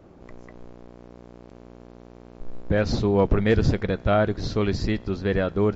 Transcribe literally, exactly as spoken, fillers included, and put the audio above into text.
Peço ao primeiro secretário que solicite dos vereadores